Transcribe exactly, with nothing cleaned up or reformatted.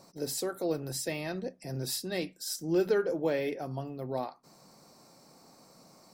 the circle in the sand, and the snake slithered away among the rocks.